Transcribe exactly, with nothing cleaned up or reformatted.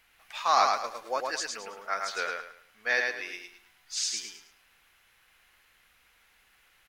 part of what is known as the Medway Sea.